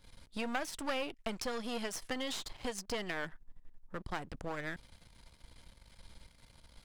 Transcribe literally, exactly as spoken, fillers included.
"You must wait until he has finished his dinner," replied the porter.